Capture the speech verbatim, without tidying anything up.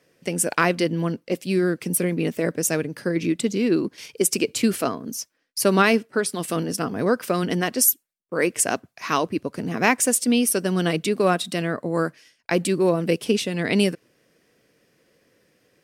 things that I've did, and one, if you're considering being a therapist, I would encourage you to do, is to get two phones. So my personal phone is not my work phone, and that just breaks up how people can have access to me. So then when I do go out to dinner, or I do go on vacation, or any of the